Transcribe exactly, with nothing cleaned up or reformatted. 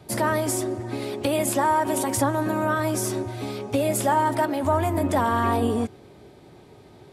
Skies, this love is like sun on the rise. This love got me rolling the dice.